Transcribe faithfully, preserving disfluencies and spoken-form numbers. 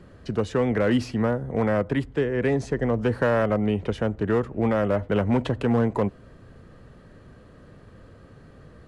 Situación gravísima, una triste herencia que nos deja la administración anterior, una de las, de las muchas que hemos encontrado.